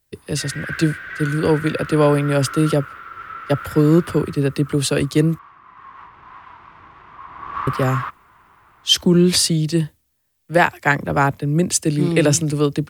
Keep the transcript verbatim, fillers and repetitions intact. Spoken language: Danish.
Altså sådan, og det, det lyder jo vildt, og det var jo egentlig også det, jeg, jeg prøvede på i det der. Det blev så igen, at jeg skulle sige det, hver gang der var den mindste lille, mm. eller sådan, du ved, det,